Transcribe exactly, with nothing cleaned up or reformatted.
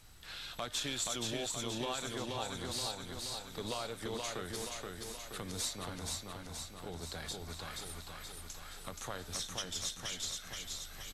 I choose to walk in the light of your holiness, the light of your truth, from this night all the days. I pray this, pray this, pray this.